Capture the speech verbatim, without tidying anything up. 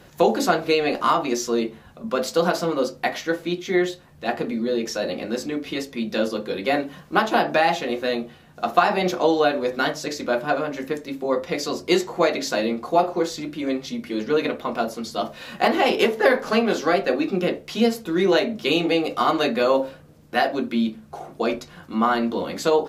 Focus on gaming, obviously, but still have some of those extra features that could be really exciting. And this new P S P does look good. Again, I'm not trying to bash anything. A five inch OLED with nine sixty by five fifty-four pixels is quite exciting. Quad-core C P U and G P U is really going to pump out some stuff. And hey, if their claim is right that we can get P S three-like gaming on the go, that would be quite mind-blowing. So